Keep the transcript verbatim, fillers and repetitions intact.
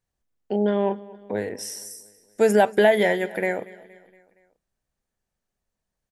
No, pues, pues la playa, yo creo.